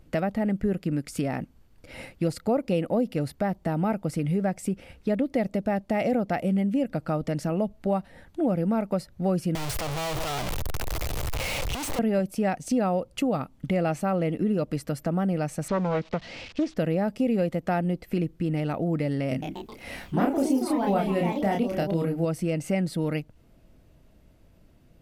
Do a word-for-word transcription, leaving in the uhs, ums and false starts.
selittävät hänen pyrkimyksiään. Jos korkein oikeus päättää Marcosin hyväksi ja Duterte päättää erota ennen virkakautensa loppua, nuori Marcos voisi nousta valtaan. Historioitsija Xiao Chua de la Sallen yliopistosta Manilassa sanoi, että historiaa kirjoitetaan nyt Filippiineillä uudelleen. Marcosin sukua hyödyttää diktatuurivuosien sensuuri.